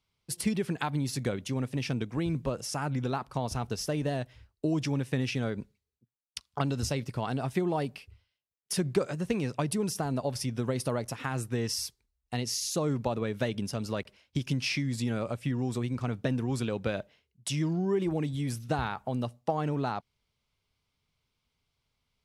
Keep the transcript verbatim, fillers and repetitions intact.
There's two different avenues to go. Do you want to finish under green, but sadly the lap cars have to stay there? Or do you want to finish, you know, under the safety car? And I feel like to go, the thing is, I do understand that obviously the race director has this, and it's so, by the way, vague in terms of like, he can choose, you know, a few rules, or he can kind of bend the rules a little bit. Do you really want to use that on the final lap?